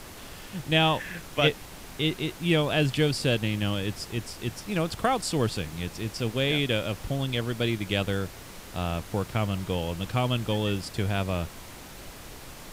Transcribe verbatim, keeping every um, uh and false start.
Now, but it, it, it, you know, as Joe said, you know, it's it's it's you know, it's crowdsourcing. It's it's a way yeah. to, of pulling everybody together uh, for a common goal, and the common goal is to have a